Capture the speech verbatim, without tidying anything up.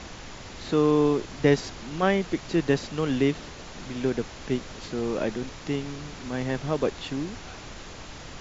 So there's my picture, there's no lift below the pig, so I don't think mine have. How about you?